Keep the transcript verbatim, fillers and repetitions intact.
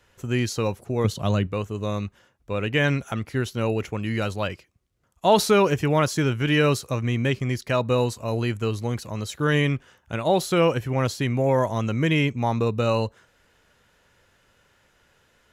to these, so of course I like both of them. But again, I'm curious to know which one you guys like. Also, if you want to see the videos of me making these cowbells, I'll leave those links on the screen. And also, if you want to see more on the mini Mambo bell,